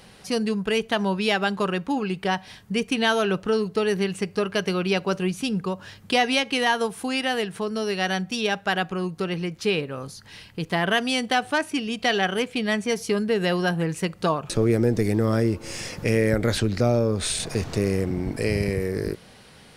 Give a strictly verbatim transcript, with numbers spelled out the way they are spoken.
de un préstamo vía Banco República destinado a los productores del sector categoría cuatro y cinco, que había quedado fuera del Fondo de Garantía para Productores Lecheros. Esta herramienta facilita la refinanciación de deudas del sector. Obviamente que no hay eh, resultados este, eh,